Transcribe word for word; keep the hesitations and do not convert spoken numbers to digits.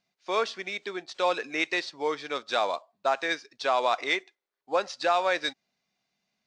First, we need to install latest version of Java, that is Java eight. Once Java is in